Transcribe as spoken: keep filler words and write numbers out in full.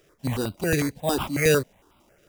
He's a thirty plus year